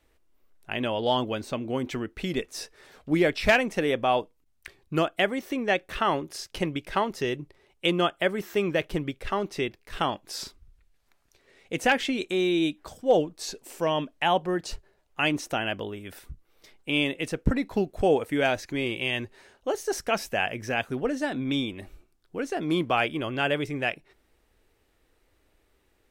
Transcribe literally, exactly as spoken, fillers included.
I know, a long one, so I'm going to repeat it. We are chatting today about not everything that counts can be counted, and not everything that can be counted counts. It's actually a quote from Albert Einstein, I believe. And it's a pretty cool quote if you ask me. And let's discuss that exactly. What does that mean? What does that mean by, you know, not everything that